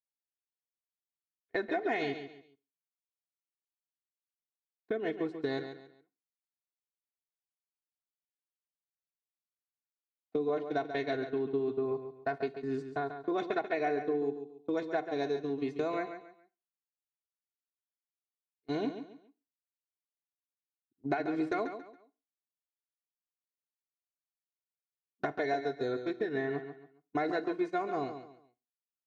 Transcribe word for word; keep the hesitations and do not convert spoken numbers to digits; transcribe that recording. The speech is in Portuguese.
Eu também, também considero. Tu gosta da pegada do, do, do da feitiçaria? Tu gosta da pegada do, tu gosta da pegada do Visão, né? Hum? Da do Visão? Da pegada dela, tô entendendo. Mas a do Visão não.